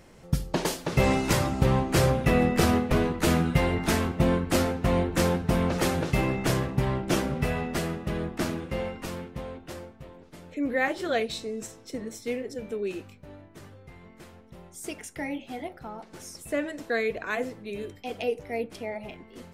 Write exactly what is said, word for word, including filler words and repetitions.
Congratulations to the Students of the Week. sixth grade Hannah Cox, seventh grade Isaac Duke, and eighth grade Tara Hanby.